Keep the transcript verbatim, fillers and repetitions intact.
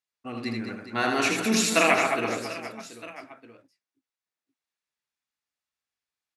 رونالدينيو ده ما ما شفتوش الصراحه لحد دلوقتي.